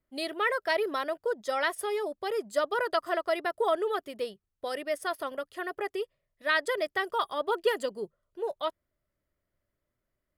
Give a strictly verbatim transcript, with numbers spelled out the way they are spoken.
ନିର୍ମାଣକାରୀମାନଙ୍କୁ ଜଳାଶୟ ଉପରେ ଜବରଦଖଲ କରିବାକୁ ଅନୁମତି ଦେଇ ପରିବେଶ ସଂରକ୍ଷଣ ପ୍ରତି ରାଜନେତାଙ୍କ ଅବଜ୍ଞା ଯୋଗୁଁ ମୁଁ ଅ